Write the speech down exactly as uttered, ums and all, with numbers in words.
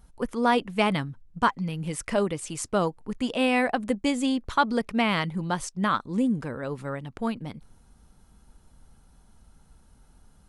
with light venom, buttoning his coat as he spoke with the air of the busy public man who must not linger over an appointment.